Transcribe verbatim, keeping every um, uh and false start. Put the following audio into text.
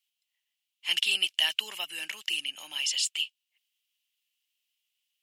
Hän kiinnittää turvavyön rutiininomaisesti.